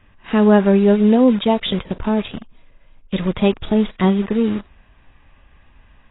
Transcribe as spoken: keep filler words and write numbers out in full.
However, you have no objection to the party. It will take place as agreed.